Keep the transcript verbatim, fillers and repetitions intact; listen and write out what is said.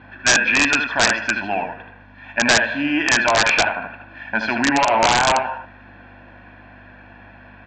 that Jesus Christ is Lord, and that he is our shepherd. And so we will allow